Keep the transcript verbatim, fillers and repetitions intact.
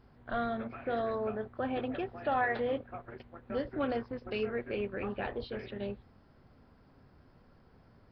Um, so let's go ahead and get started. This one is his favorite favorite. He got this yesterday.